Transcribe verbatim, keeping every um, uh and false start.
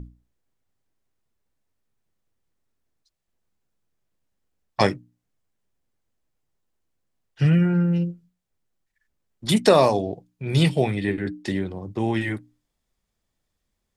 はい。うーん。ギターをにほん入れるっていうのはどういう